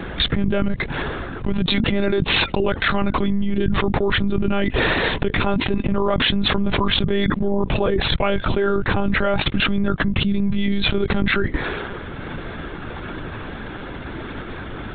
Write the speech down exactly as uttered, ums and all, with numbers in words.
this pandemic, with the two candidates electronically muted for portions of the night. The constant interruptions from the first debate were replaced by a clear contrast between their competing views for the country.